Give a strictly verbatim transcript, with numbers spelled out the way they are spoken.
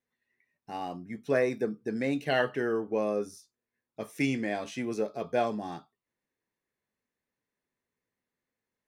Um, you play the the main character was a female. She was a, a Belmont.